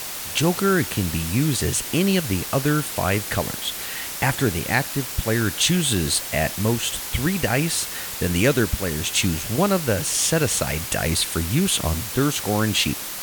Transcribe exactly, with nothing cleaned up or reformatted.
Joker can be used as any of the other five colors. After the active player chooses at most three dice, then the other players choose one of the set-aside dice for use on their scoring sheet.